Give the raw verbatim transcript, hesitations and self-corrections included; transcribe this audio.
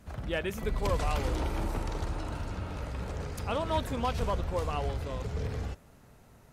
Yeah, this is the core of owls. I don't know too much about the core of owls though.